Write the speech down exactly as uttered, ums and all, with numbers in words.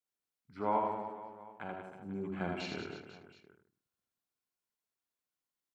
Draw at New Hampshire.